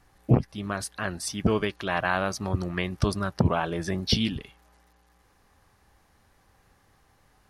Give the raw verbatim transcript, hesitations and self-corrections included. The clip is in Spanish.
últimas han sido declaradas monumentos naturales en Chile.